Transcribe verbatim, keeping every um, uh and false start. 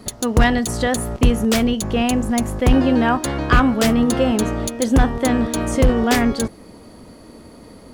But when it's just these mini games, next thing you know, I'm winning games. There's nothing to learn, just